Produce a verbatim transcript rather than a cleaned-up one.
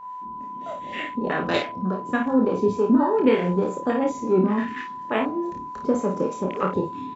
Yeah, but but somehow that she say no, then that's us, you know. But just have to accept. Okay.